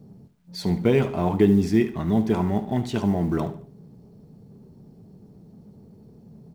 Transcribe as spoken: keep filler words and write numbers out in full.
Son père a organisé un enterrement entièrement blanc.